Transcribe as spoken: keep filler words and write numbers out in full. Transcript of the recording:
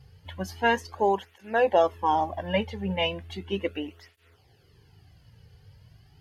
It was first called the Mobile File and later renamed to Gigabeat.